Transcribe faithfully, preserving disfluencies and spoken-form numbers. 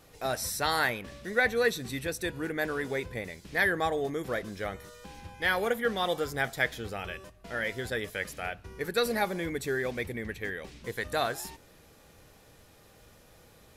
A sign. Congratulations, you just did rudimentary weight painting. Now your model will move right in junk. Now, what if your model doesn't have textures on it? Alright, here's how you fix that. If it doesn't have a new material, make a new material. If it does,